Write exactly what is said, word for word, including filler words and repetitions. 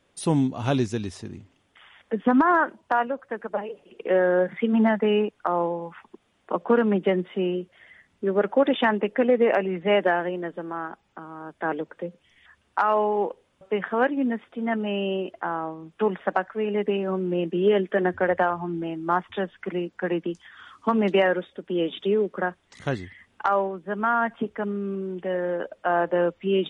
سم هلې ځلې سړي زما تعلق د کبای سیمینه دی او کورم ایجنسی یو ورکوټ شانته کله د علي زید اغه نظم تعلق دی او په خبر یونیورسيټي نه مې ټول سبق ویل دي او مې بي ایل ته نه کړه دا هم مې ماسترز کړی کړی دي هم مې بیا ورستو پی ایچ ډي وکړه. ها جی. او زما چې کوم د د پی ایچ